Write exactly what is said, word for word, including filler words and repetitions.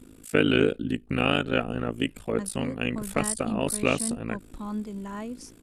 Fälle liegt nahe der einer Wegkreuzung ein gefasster Auslass einer